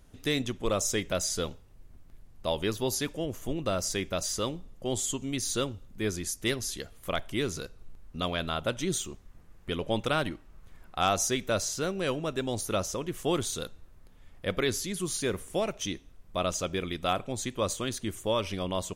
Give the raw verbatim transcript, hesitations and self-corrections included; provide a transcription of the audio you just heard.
entende por aceitação? Talvez você confunda aceitação com submissão, desistência, fraqueza. Não é nada disso. Pelo contrário, a aceitação é uma demonstração de força. É preciso ser forte para saber lidar com situações que fogem ao nosso